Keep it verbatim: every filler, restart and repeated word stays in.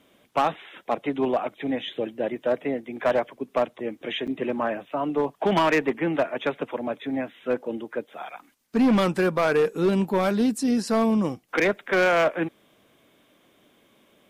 P A S, Partidul Acțiune și Solidaritate, din care a făcut parte președintele Maia Sandu, cum are de gând această formațiune să conducă țara? Prima întrebare, în coaliție sau nu? Cred că în